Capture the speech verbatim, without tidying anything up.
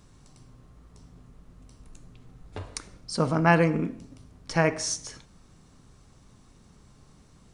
So if I'm adding text